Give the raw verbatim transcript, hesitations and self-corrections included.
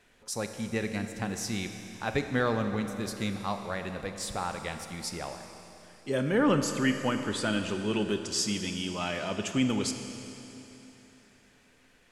like he did against Tennessee, I think Maryland wins this game outright in a big spot against U C L A. Yeah, Maryland's three-point percentage a little bit deceiving, Eli. Uh, between the